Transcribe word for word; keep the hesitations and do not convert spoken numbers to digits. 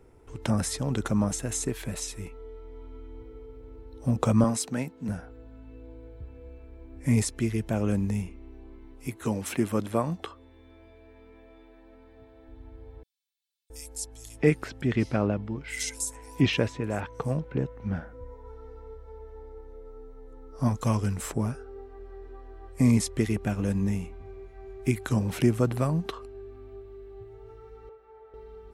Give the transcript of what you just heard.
nos tensions de commencer à s'effacer. On commence maintenant. Inspirez par le nez et gonflez votre ventre. Expirez par la bouche et chassez l'air complètement. Encore une fois, inspirez par le nez et gonflez votre ventre.